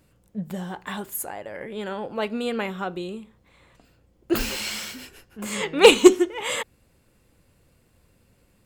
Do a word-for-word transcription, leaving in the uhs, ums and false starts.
the outsider, you know? Like, me and my hubby. Mm-hmm. me...